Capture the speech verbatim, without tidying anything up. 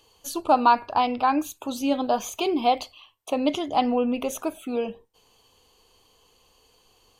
Das Supermarkteingangs posierender Skinhead vermittelt ein mulmiges Gefühl.